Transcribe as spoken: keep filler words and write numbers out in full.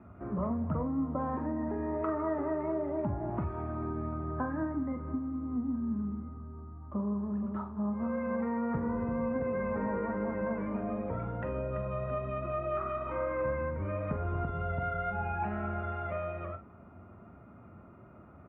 Bông không bay anat ôn thong